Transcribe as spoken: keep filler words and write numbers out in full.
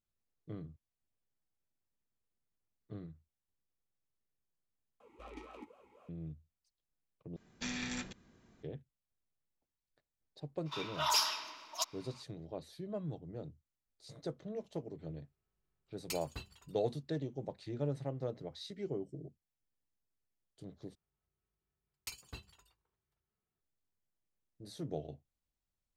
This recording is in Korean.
응, 응, 응. 그럼 이게 첫 번째는 여자친구가 술만 먹으면 진짜 폭력적으로 변해. 그래서 막 너도 때리고 막 길 가는 사람들한테 막 시비 걸고 좀 그, 근데 술 먹어.